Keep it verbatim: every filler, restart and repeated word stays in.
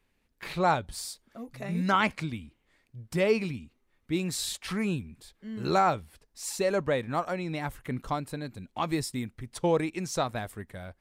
clubs, okay, nightly, daily, being streamed, mm. loved, celebrated, not only in the African continent and obviously in Pretoria in South Africa,